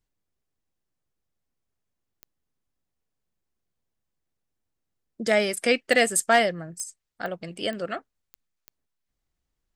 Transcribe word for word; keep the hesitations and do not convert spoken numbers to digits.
Ya es que hay tres Spider-Mans, a lo que entiendo, ¿no?